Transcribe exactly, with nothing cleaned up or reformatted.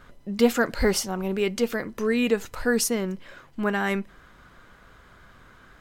different person. I'm going to be a different breed of person when I'm